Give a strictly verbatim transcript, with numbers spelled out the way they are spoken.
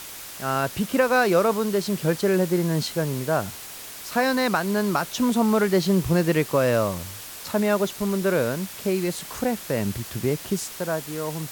아, 비키라가 여러분 대신 결제를 해드리는 시간입니다. 사연에 맞는 맞춤 선물을 대신 보내드릴 거예요. 참여하고 싶은 분들은 케이비에스 쿨 에프엠 비투비의 키스 더 라디오 홈